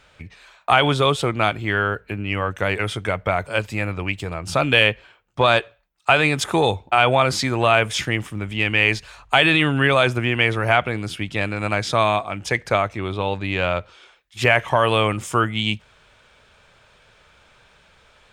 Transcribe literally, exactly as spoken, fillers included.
I was also not here in New York. I also got back at the end of the weekend on Sunday, but I think it's cool. I want to see the live stream from the V M As. I didn't even realize the V M As were happening this weekend, and then I saw on TikTok it was all the uh, Jack Harlow and Fergie